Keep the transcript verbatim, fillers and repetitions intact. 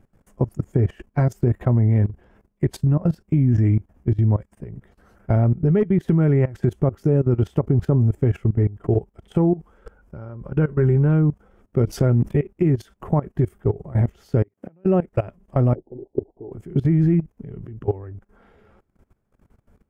of the fish as they're coming in. It's not as easy as you might think. Um, there may be some early access bugs there that are stopping some of the fish from being caught at all. Um, I don't really know, but um, it is quite difficult, I have to say. And I like that. I like when it's difficult. If it was easy, it would be boring.